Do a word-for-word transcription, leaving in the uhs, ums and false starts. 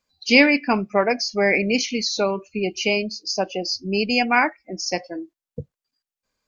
Gericom products were initially sold via chains such as MediaMarkt and Saturn.